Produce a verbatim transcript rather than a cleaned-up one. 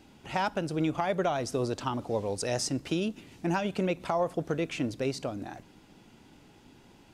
What happens when you hybridize those atomic orbitals, S and P, and how you can make powerful predictions based on that.